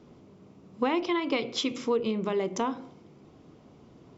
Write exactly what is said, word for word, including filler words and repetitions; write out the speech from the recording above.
Where can I get cheap food in Valletta?